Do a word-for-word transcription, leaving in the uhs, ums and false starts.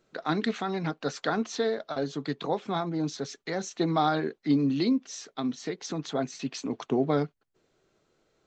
Angefangen hat das Ganze, also getroffen haben wir uns das erste Mal in Linz am sechsundzwanzigsten Oktober